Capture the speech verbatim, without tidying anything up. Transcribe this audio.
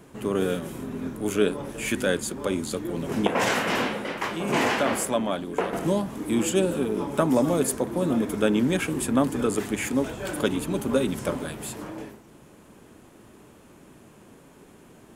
Которая уже считается по их законам нет. И там сломали уже окно, и уже там ломают спокойно, мы туда не вмешиваемся, нам туда запрещено входить, мы туда и не вторгаемся.